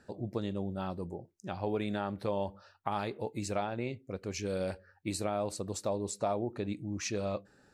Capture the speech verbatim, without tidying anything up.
úplne novú nádobu. A hovorí nám to aj o Izraeli, pretože Izrael sa dostal do stavu, kedy už